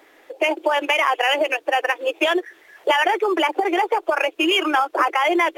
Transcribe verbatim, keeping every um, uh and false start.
ustedes pueden ver a través de nuestra transmisión. La verdad que un placer, gracias por recibirnos a Cadena